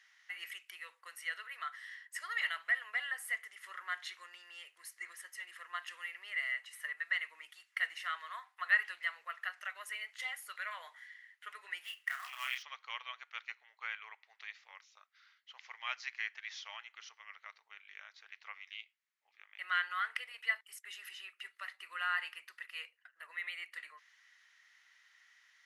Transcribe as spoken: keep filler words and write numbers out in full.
dei fritti che ho consigliato prima, secondo me è una bella, un bel set di formaggi con i miei, degustazioni di formaggio con il miele ci starebbe bene come chicca, diciamo, no? Magari togliamo qualche altra cosa in eccesso, però proprio come chicca, no? No, io sono d'accordo, anche perché comunque è il loro punto di forza. Sono formaggi che te li sogni in quel supermercato, quelli, eh, cioè li trovi lì, ovviamente. E ma hanno anche dei piatti specifici più particolari che tu, perché da come mi hai detto li